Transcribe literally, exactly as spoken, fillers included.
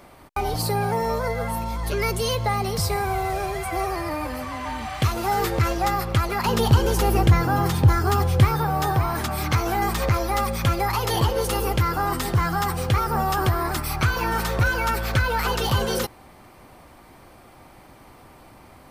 Les choses, tu me dis pas les choses. Allô, allô, allô, A B N, je te dis paro, paro, paro. Allô, allô, allô, A B N, je te dis paro, paro, paro. Allô, allô, allô, A B N, je